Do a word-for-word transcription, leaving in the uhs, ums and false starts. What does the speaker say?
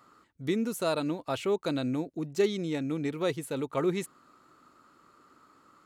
ಬಿಂದುಸಾರನು ಅಶೋಕನನ್ನು ಉಜ್ಜಯಿನಿಯನ್ನು ನಿರ್ವಹಿಸಲು ಕಳುಹಿಸಿದನು.